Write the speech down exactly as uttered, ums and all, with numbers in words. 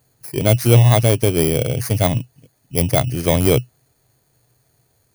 是，那之后他在这个线上演讲之中也有